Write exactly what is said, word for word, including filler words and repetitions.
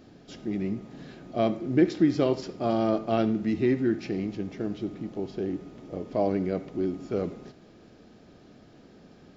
screening. Um, mixed results uh, on behavior change in terms of people, say, uh, following up with uh,